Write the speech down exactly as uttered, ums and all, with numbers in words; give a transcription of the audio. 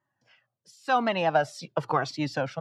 So many of us, of course, use social